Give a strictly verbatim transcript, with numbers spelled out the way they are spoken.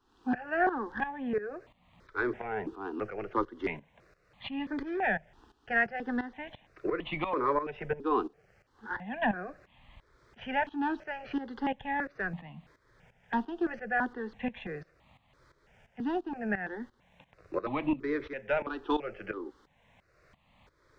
Well, hello. How are you? I'm fine, fine. Look, I want to talk to Jane. She isn't here. Can I take a message? Where did she go and how long has she been gone? I don't know. She left a note saying she had to take care of something. I think it was about those pictures. Is anything the matter? Well, there wouldn't be if she had done what I told her to do.